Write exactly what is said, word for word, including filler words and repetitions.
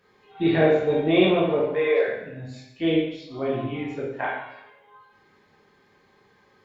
He has the name of a bear and escapes when he is attacked.